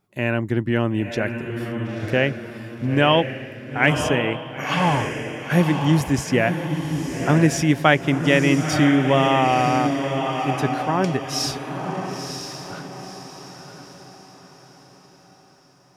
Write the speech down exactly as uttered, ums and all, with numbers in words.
and I'm going to be on the objective. Okay? Nope. I say, oh, I haven't used this yet. I'm going to see if I can get into uh, into Krondys.